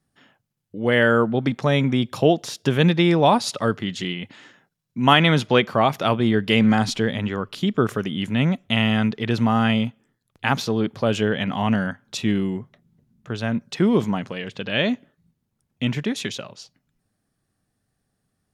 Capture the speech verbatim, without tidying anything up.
where we'll be playing the Cult Divinity Lost R P G. My name is Blake Croft. I'll be your game master and your keeper for the evening, and it is my absolute pleasure and honor to present two of my players today. Introduce yourselves.